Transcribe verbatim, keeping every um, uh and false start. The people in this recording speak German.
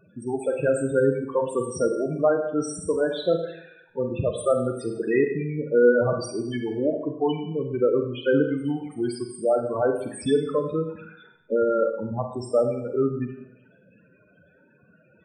so verkehrssicher hinbekommst, dass es halt oben bleibt bis zur Werkstatt. Und ich habe es dann mit so Drähten, äh, habe es irgendwie so hochgebunden und mir da irgendeine Stelle gesucht, wo ich sozusagen so halb fixieren konnte. Äh, und habe das dann irgendwie